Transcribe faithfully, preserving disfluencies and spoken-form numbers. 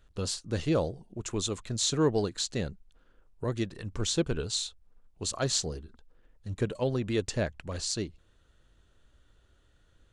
Thus the hill, which was of considerable extent, rugged and precipitous, was isolated, and could only be attacked by sea.